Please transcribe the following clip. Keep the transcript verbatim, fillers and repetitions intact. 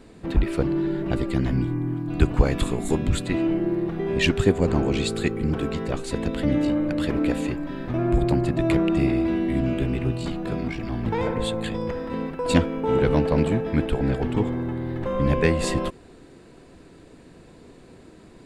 téléphone avec un ami, de quoi être reboosté. Et je prévois d'enregistrer une ou deux guitares cet après-midi, après le café, pour tenter de capter une ou deux mélodies comme je n'en ai pas le secret. Tiens, vous l'avez entendu, me tourner autour? Une abeille s'est